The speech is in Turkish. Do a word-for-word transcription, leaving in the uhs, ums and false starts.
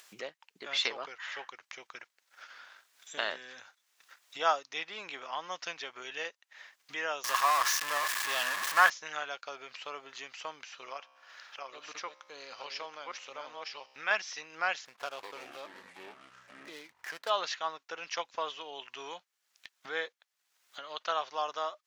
Bir de, bir, de yani bir şey çok var. Garip, çok garip, çok garip. Ee, evet. Ya dediğin gibi anlatınca böyle biraz daha aslında yani Mersin'le alakalı benim sorabileceğim son bir soru var. Ya bu çok e, hoş olmayan bir soru ama hoş. Mersin, Mersin taraflarında e, kötü alışkanlıkların çok fazla olduğu ve hani o taraflarda